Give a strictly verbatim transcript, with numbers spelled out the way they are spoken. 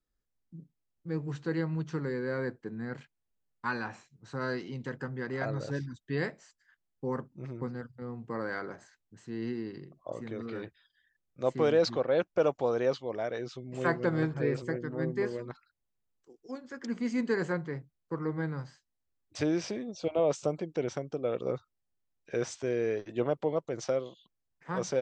Me gustaría mucho la idea de tener alas, o sea, intercambiaría, no sé, Alas. los pies por Ujú. ponerme un par de alas, así, Ok, sin ok. duda. No Sí, sí, podrías sí. correr, pero podrías volar. Es muy bueno, Exactamente, es muy, muy, exactamente. muy Es bueno. un, un sacrificio interesante, por lo menos. Sí, sí, sí, suena bastante interesante, la verdad. Este, yo me pongo a pensar, o Ajá, sea,